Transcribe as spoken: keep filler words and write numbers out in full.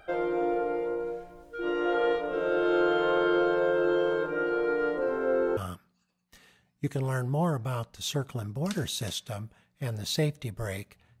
You can learn more about the circle and border system and the safety brake